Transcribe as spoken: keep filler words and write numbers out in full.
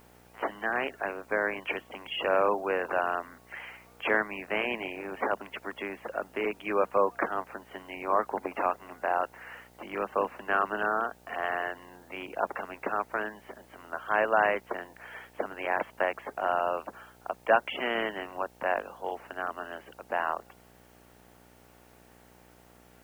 Tonight I have a very interesting show with um, Jeremy Vaeni, who's helping to produce a big U F O conference in New York. We'll be talking about the U F O phenomena and the upcoming conference and some of the highlights and some of the aspects of abduction and what that whole phenomenon is about.